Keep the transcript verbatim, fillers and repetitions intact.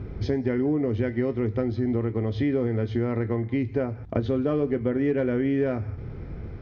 Presente algunos, ya que otros están siendo reconocidos en la ciudad de Reconquista, al soldado que perdiera la vida